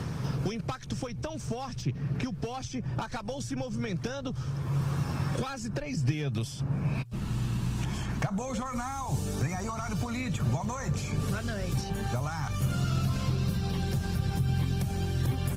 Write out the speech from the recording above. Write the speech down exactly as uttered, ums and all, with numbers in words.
O impacto foi tão forte que o poste acabou se movimentando quase três dedos. Acabou o jornal. Vem aí horário político. Boa noite. Boa noite. Até lá.